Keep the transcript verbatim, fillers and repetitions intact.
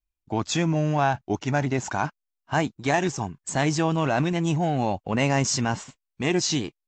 ご注文はお決まりですか？はい、ギャルソン、最上のラムネにほんをお願いします。メルシー。